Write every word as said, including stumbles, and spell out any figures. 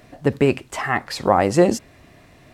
the big tax rises.